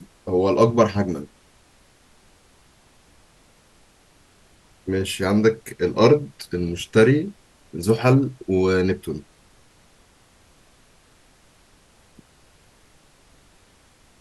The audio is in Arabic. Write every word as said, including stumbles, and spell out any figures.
هو الأكبر حجما. ماشي، عندك الأرض، المشتري، زحل ونبتون.